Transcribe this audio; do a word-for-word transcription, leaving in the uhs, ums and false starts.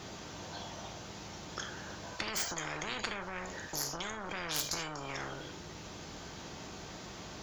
Песня Аллегровой «С днем рождения».